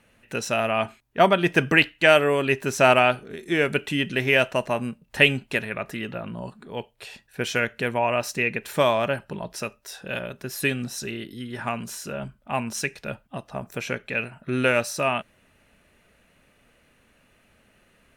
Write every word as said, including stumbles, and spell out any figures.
lite så här, ja men lite blickar och lite så här övertydlighet att han tänker hela tiden och, och försöker vara steget före på något sätt. Det syns i, i hans ansikte att han försöker lösa